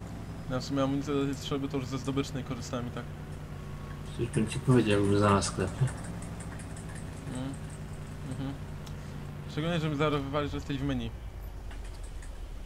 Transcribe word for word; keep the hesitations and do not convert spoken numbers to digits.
Ja w sumie amunicję do tej strzelby to już ze zdobycznej korzystałem i tak. Coś bym ci powiedział, że znalazł sklepy. Mm. Mhm. Szczególnie, że mi zaraz wywali, że jesteś w menu.